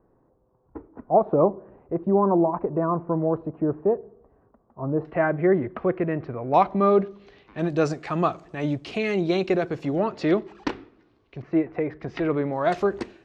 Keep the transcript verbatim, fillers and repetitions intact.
Also, if you want to lock it down for a more secure fit, on this tab here, you click it into the lock mode and it doesn't come up. Now you can yank it up if you want to. You can see it takes considerably more effort.